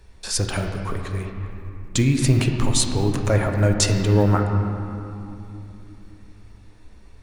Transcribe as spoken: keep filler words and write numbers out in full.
said Herbert quickly. Do you think it possible that they have no Tinder or Map?